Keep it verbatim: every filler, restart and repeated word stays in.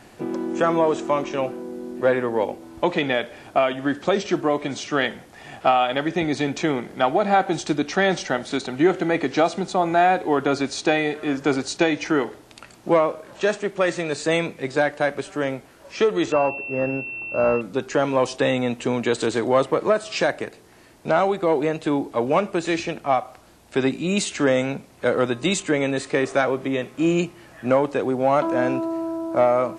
Tremolo is functional, ready to roll. Okay, Ned, uh, you replaced your broken string, uh, and everything is in tune. Now, what happens to the TransTrem system? Do you have to make adjustments on that, or does it stay, is, does it stay true? Well, just replacing the same exact type of string should result in uh, the tremolo staying in tune just as it was, but let's check it. Now we go into a one position up for the E string, uh, or the D string in this case. That would be an E note that we want, and uh,